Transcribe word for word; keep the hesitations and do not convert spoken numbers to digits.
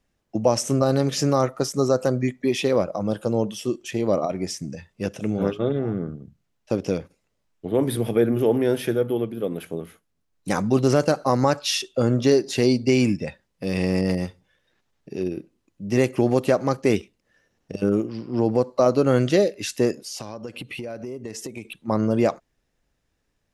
Bu Boston Dynamics'in arkasında zaten büyük bir şey var. Amerikan ordusu şeyi var, Ar-Ge'sinde. Yatırımı var. Aha. Tabii tabii. O zaman bizim haberimiz olmayan şeyler de olabilir, anlaşmalar. Yani burada zaten amaç önce şey değildi. Ee, e, direkt robot yapmak değil. Ee, robotlardan önce işte sahadaki piyadeye destek ekipmanları yapmak.